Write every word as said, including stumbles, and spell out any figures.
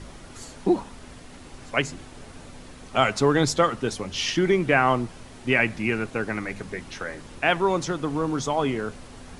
Ooh, spicy. All right, so we're going to start with this one. Shooting down the idea that they're going to make a big trade. Everyone's heard the rumors all year.